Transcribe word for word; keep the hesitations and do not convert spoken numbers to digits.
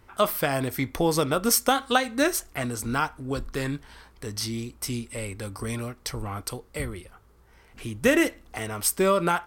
a fan if he pulls another stunt like this and is not within the G T A, the Greater Toronto Area. He did it, and I'm still not